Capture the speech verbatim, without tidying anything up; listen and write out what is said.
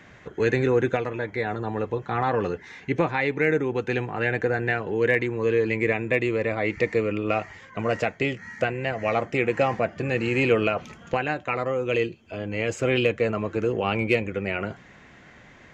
ഏതെങ്കിലും ഒരു കളറിലൊക്കെയാണ് നമ്മളിപ്പോൾ കാണാറുള്ളത്. ഇപ്പോൾ ഹൈബ്രിഡ് രൂപത്തിലും അതേണക്ക് തന്നെ ഒരടി മുതൽ അല്ലെങ്കിൽ രണ്ടടി വരെ ഹൈറ്റൊക്കെ ഉള്ള നമ്മുടെ ചട്ടിയിൽ തന്നെ വളർത്തിയെടുക്കാൻ പറ്റുന്ന രീതിയിലുള്ള പല കളറുകളിൽ നഴ്സറിയിലൊക്കെ നമുക്കിത് വാങ്ങിക്കാൻ കിട്ടുന്നതാണ്.